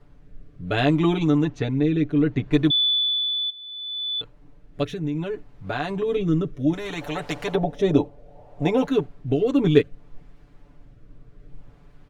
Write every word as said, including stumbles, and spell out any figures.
ബാംഗ്ലൂരിൽ നിന്ന് ചെന്നൈയിലേക്കുള്ള ടിക്കറ്റ്, പക്ഷെ നിങ്ങൾ ബാംഗ്ലൂരിൽ നിന്ന് പൂനെയിലേക്കുള്ള ടിക്കറ്റ് ബുക്ക് ചെയ്തു. നിങ്ങൾക്ക് ബോധമില്ലേ?